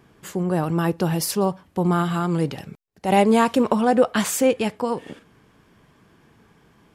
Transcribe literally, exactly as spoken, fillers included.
funguje. On má i to heslo Pomáhám lidem, které v nějakém ohledu asi jako